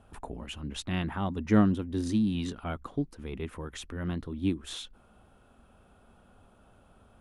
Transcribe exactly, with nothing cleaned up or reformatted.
of course, understand how the germs of disease are cultivated for experimental use.